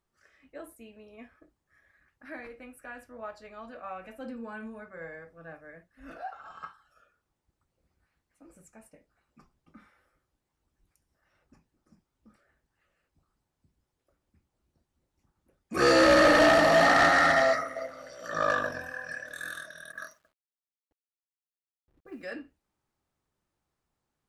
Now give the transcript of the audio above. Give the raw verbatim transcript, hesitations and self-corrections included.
You'll see me. Alright, thanks guys for watching. I'll do, oh, I guess I'll do one more burp, whatever. Sounds disgusting. We good?